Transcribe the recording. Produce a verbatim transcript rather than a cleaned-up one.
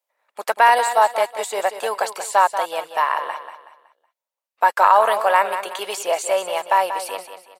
mutta päällysvaatteet pysyivät tiukasti saattajien päällä. Vaikka aurinko lämmitti kivisiä seiniä päivisin,